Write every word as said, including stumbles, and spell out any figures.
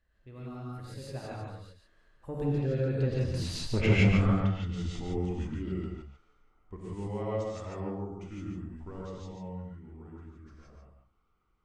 We went on for six hours, hoping to do a good distance. Which I imagine is slow as we did, but for the last hour or two, we pressed on.